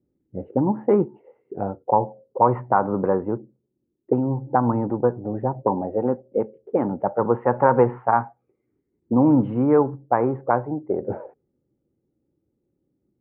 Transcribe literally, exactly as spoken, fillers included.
Acho que eu não sei uh, qual, qual estado do Brasil tem o tamanho do, do Japão, mas ele é, é pequeno, dá para você atravessar num dia o país quase inteiro.